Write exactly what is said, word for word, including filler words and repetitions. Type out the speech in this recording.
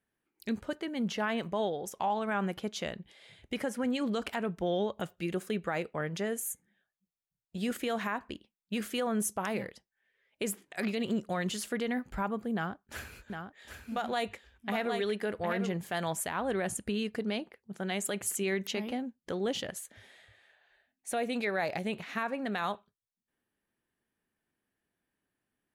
and put them in giant bowls all around the kitchen. Because when you look at a bowl of beautifully bright oranges, you feel happy. You feel inspired. Is Are you going to eat oranges for dinner? Probably not. Not. But like, but I have like, a really good orange a- and fennel salad recipe you could make with a nice like seared chicken. Right. Delicious. So I think you're right. I think having them out